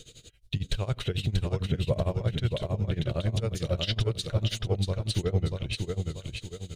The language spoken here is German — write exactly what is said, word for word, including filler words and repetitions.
Die Tragflächen wurden überarbeitet, um den Einsatz als Sturzkampfbomber zu ermöglichen.